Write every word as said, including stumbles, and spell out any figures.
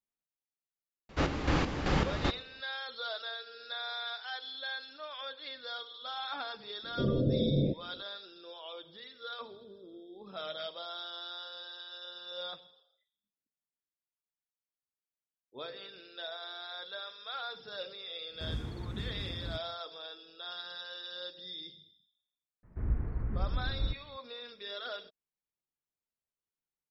وإنا ظننا أن لن نعجز الله في الأرض ولن نعجزه هربا وإنا لما سمعنا الهدى آمنا به فمن يؤمن بربه